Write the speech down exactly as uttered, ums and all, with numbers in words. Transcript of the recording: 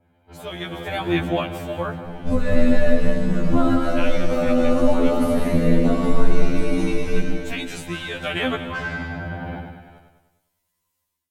So you have a family of what, four? Now you have a family of four. Changes the uh, dynamic.